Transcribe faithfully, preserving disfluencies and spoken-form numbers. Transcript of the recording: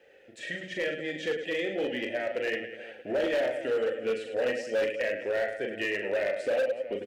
Two championship game will be happening right after this Rice Lake and Grafton game wraps up with